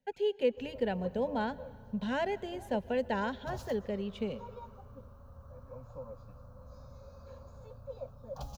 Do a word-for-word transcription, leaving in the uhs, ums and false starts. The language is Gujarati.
આથી કેટલીક રમતોમાં ભારતે સફળતા હાંસલ કરી છે.